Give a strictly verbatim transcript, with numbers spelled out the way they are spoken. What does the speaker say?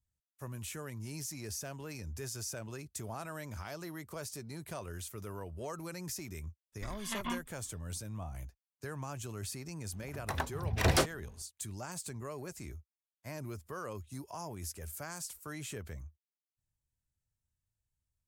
From ensuring easy assembly and disassembly to honoring highly requested new colors for their award-winning seating, they always have their customers in mind. Their modular seating is made out of durable materials to last and grow with you. And with Burrow, you always get fast, free shipping.